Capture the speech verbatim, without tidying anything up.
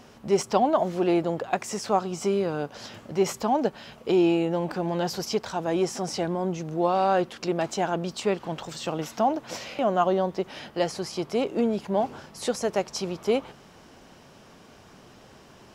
des stands. On voulait donc accessoiriser euh, des stands et donc mon associé travaille essentiellement du bois et toutes les matières habituelles qu'on trouve sur les stands. Et on a orienté la société uniquement sur cette activité.